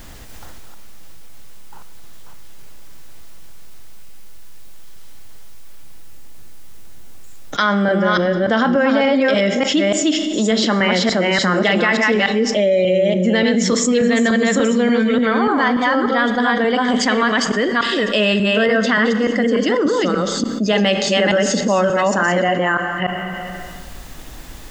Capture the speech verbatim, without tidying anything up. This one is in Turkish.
Anladım. Daha böyle e, fit yaşamaya çalışan, ya gerçi e, dinamik sosun üzerine bu sorularımı bilmiyorum ama belki biraz daha böyle kaçamaktır. E, böyle kendine dikkat ediyor musunuz? Yemek, ya da spor vesaire ya.